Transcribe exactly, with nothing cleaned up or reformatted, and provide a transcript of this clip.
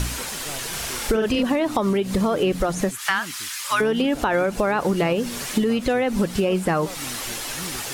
প্ৰতিভাৰে সমৃদ্ধ এই প্ৰচেষ্টা ভৰলীৰ পাৰৰ পৰা ওলাই লুইতৰে ভটিয়াই যাওক।